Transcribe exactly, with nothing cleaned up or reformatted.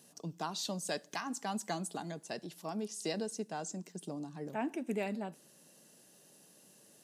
Und das schon seit ganz, ganz, ganz langer Zeit. Ich freue mich sehr, dass Sie da sind, Chris Lohner. Hallo. Danke für die Einladung.